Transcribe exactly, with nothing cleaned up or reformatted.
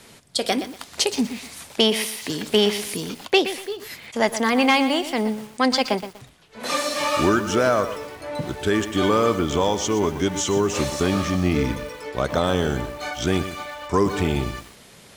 Chicken. Chicken. Beef. Beef. Beef. Beef. Beef. beef. So that's ninety-nine beef and one chicken. Word's out. The taste you love is also a good source of things you need, like iron, zinc, protein.